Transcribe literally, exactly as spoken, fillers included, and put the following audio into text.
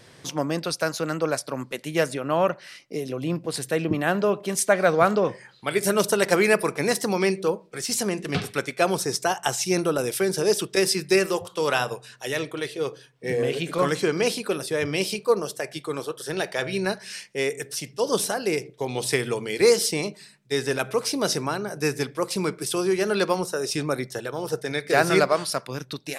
En estos momentos están sonando las trompetillas de honor, el Olimpo se está iluminando. ¿Quién se está graduando? Maritza no está en la cabina porque en este momento, precisamente mientras platicamos, está haciendo la defensa de su tesis de doctorado allá en el Colegio, eh, México. El Colegio de México, en la Ciudad de México. No está aquí con nosotros en la cabina. Eh, si todo sale como se lo merece, desde la próxima semana, desde el próximo episodio, ya no le vamos a decir Maritza, le vamos a tener que ya decir... Ya no la vamos a poder tutear.